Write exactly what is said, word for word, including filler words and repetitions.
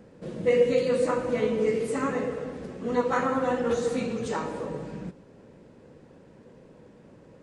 perché io sappia indirizzare una parola allo sfiduciato.